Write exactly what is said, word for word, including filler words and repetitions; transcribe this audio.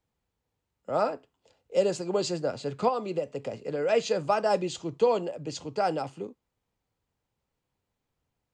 Right? And as the Gemara says now, so call me that the case. In a Reisha, Vadai Bischuta Naflu.